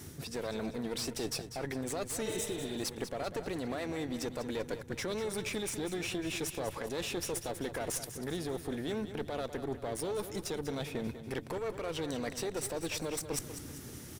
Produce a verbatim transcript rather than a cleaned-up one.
В Федеральном университете организации исследовались препараты, принимаемые в виде таблеток. Ученые изучили следующие вещества, входящие в состав лекарств: гризиофульвин, препараты группы азолов и тербинофин. Грибковое поражение ногтей достаточно распространено.